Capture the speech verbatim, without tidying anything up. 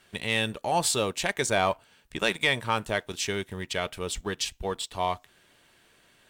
And also, check us out. If you'd like to get in contact with the show, you can reach out to us, Rich Sports Talk.